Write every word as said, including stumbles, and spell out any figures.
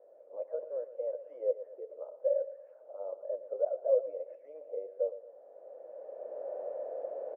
My customers can't see it, it's not there. Um, and so that, that would be an extreme case of